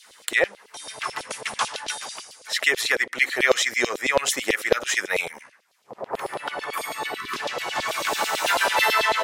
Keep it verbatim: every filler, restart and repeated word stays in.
Και σκέψεις για διπλή χρέωση διοδίων στη γέφυρα του Σιδνεϊ.